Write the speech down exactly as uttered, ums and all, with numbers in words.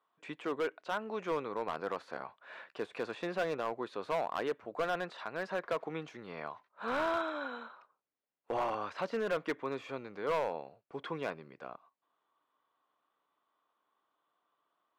뒤쪽을 짱구존으로 만들었어요. 계속해서 신상이 나오고 있어서 아예 보관하는 장을 살까 고민 중이에요. 와, 사진을 함께 보내주셨는데요. 보통이 아닙니다.